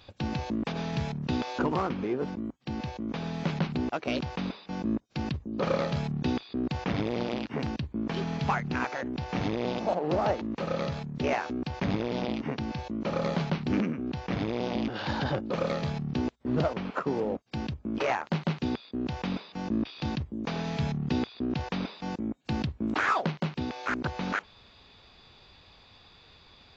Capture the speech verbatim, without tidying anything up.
Come on, Beavis. Okay. You fart knocker. All right. Yeah. That was cool. Yeah.